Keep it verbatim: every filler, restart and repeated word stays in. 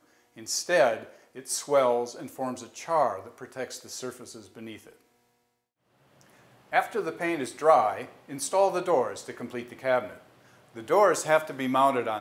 Instead, it swells and forms a char that protects the surfaces beneath it. After the paint is dry, install the doors to complete the cabinet. The doors have to be mounted on